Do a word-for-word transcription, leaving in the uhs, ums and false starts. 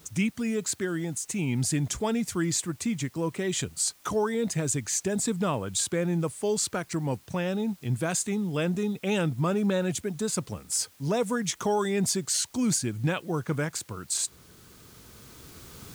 Deeply experienced teams in twenty-three strategic locations. Corient has extensive knowledge spanning the full spectrum of planning, investing, lending, and money management disciplines. Leverage Corient's exclusive network of experts